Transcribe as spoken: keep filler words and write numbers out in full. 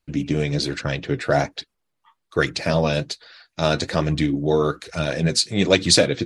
be doing is they're trying to attract great talent uh, to come and do work. Uh, and it's like you said, if